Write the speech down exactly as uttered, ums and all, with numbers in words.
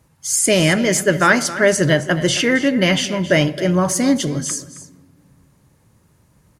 Sam is the Vice President of the Sheridan National Bank in Los Angeles.